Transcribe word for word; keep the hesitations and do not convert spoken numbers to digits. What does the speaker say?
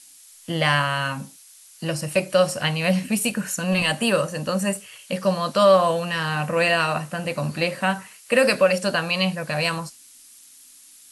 la, los efectos a nivel físico son negativos. Entonces es como todo una rueda bastante compleja. Creo que por esto también es lo que habíamos